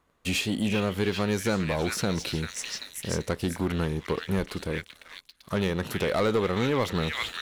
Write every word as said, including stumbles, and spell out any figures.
Dzisiaj idę na wyrywanie zęba, ósemki. E, takiej górnej, po... nie tutaj. O nie, jednak tutaj, ale dobra, no nieważne.